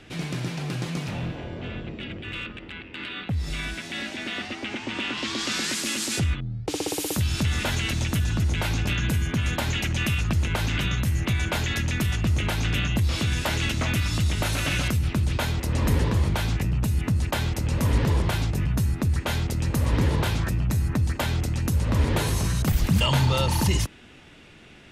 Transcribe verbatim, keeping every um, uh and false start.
Number fifty.